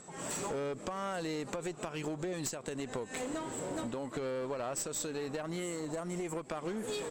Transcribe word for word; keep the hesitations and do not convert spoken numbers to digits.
euh, peint les pavés de Paris-Roubaix à une certaine époque. Donc euh, voilà, ça c'est les derniers, derniers livres parus.